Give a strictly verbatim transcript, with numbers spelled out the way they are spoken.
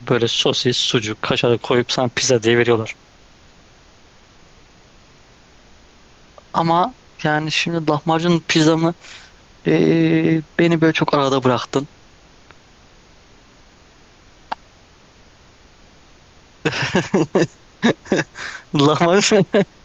Böyle sosis, sucuk, kaşarı koyup sana pizza diye veriyorlar. Ama yani şimdi lahmacun pizzamı eee, beni böyle çok arada bıraktın. Lahmacun